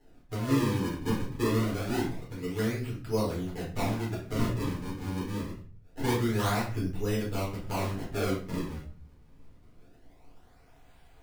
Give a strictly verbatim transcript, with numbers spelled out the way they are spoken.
The moon was burning the roof, and the range of dwellings that bounded the bed. Children laughed and played about the bottom of the bed.